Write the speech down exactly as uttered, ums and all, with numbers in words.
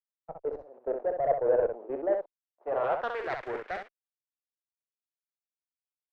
esa sentencia para poder recurrirla. Cerrará también la puerta